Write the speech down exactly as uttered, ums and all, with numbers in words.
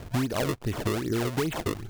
need other people irrigation.